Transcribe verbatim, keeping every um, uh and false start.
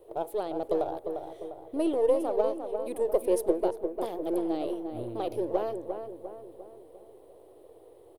ออฟไลน์มาตลอดไม่รู้ด้วยซ้ำว่า YouTube กับ Facebook แบบต่างกันยังไงหมายถึงว่า